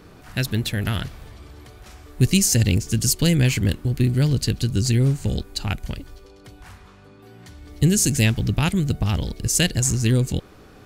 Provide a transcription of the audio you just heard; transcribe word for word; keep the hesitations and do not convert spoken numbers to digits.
has been turned on. With these settings, the display measurement will be relative to the zero volt taught point. In this example, the bottom of the bottle is set as a zero volt,